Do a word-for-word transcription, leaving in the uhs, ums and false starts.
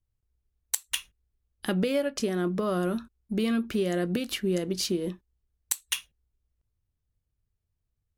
Abiro tyen aboro bino pyera abic wiye abicel.